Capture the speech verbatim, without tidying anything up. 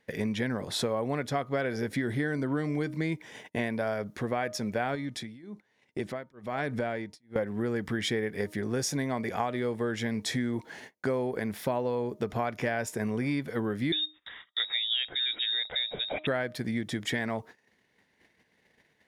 in general. So I want to talk about it as if you're here in the room with me and uh, provide some value to you. If I provide value to you, I'd really appreciate it if you're listening on the audio version to go and follow the podcast and leave a review. Subscribe to the YouTube channel.